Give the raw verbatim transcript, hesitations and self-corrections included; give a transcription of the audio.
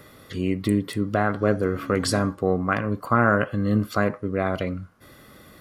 Due to bad weather, for example, might require an in-flight rerouting.